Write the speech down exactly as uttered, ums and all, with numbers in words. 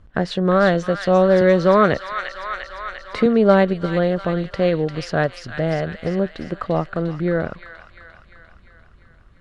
I surmise that's all there is on it. Toomey lighted the lamp on the table beside the bed and looked at the clock on the bureau.